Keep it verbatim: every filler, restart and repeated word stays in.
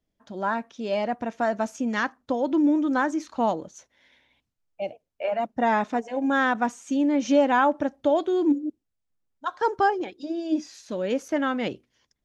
lá que era para vacinar todo mundo nas escolas. Era, era para fazer uma vacina geral para todo mundo. Uma campanha. Isso, esse nome aí.